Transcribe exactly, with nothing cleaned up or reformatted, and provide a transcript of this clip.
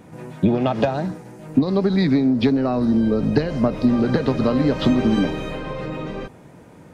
You will not die? No, no believe in general in death, but in the death of Dali, absolutely not.